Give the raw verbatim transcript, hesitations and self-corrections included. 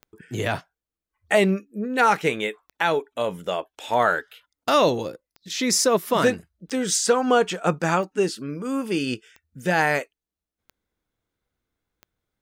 Yeah. And knocking it out of the park. Oh, she's so fun. The, there's so much about this movie that